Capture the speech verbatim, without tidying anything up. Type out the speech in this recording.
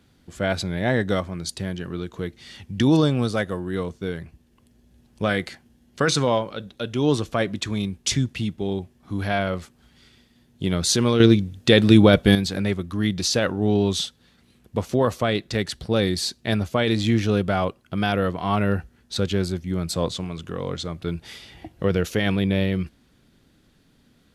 Fascinating. I gotta go off on this tangent really quick. Dueling was like a real thing. Like, first of all, a, a duel is a fight between two people who have, you know, similarly deadly weapons, and they've agreed to set rules before a fight takes place. And the fight is usually about a matter of honor, such as if you insult someone's girl or something, or their family name.